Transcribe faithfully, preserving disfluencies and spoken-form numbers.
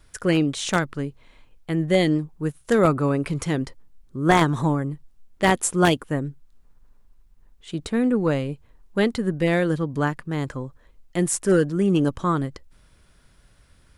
exclaimed sharply, and then, with thoroughgoing contempt, "Lamhorn! That's like them." She turned away, went to the bare little black mantle, and stood leaning upon it.